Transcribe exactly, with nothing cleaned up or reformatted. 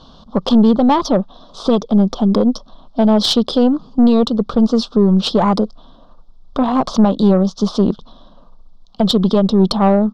"What can be the matter?" said an attendant, and as she came near to the prince's room, she added, "Perhaps my ear was deceived," and she began to retire